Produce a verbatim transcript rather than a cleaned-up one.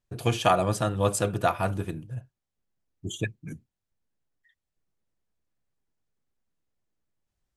تخش على مثلا الواتساب بتاع حد في ال- في الشات.